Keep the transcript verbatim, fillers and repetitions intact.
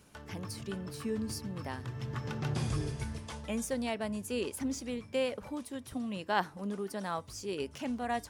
간추린 주요 뉴스입니다. 앤소니 알바니지 삼십일 대 호주 총리가 오늘 오전 아홉 시 캔버라